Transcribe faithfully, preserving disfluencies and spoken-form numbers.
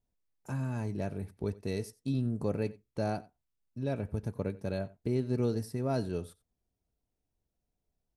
Ay, la respuesta es incorrecta. La respuesta correcta era Pedro de Ceballos.